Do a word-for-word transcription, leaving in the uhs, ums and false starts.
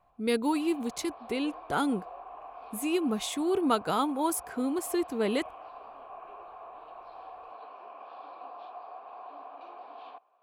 مےٚ گوٚو یہ وٕچھتھ دل تنٛگ ز یہ مشہوٗر مقام اوس خۭمہٕ سۭتۍ ؤلتھ۔